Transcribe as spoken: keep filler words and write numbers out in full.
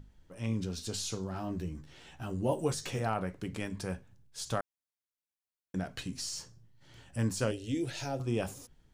angels just surrounding, and what was chaotic began to start in that peace. And so you have the authority